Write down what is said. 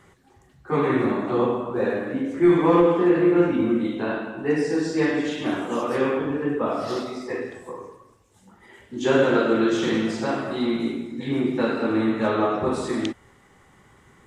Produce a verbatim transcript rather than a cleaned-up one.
Come è noto, Verdi più volte ribadì in vita d'essersi avvicinato alle opere del bardo di Stepford. Già dall'adolescenza, limitatamente alla possibilità